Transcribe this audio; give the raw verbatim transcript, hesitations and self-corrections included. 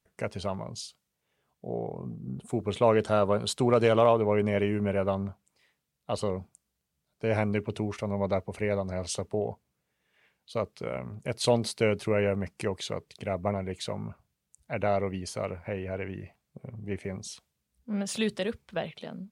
tillsammans. Och fotbollslaget här var stora delar av det var ju nere i Umeå redan. Alltså det hände på torsdagen och var där på fredagen och hälsade på. Så att ett sånt stöd tror jag gör mycket också, att grabbarna liksom är där och visar hej, här är vi, vi finns. Men sluter upp verkligen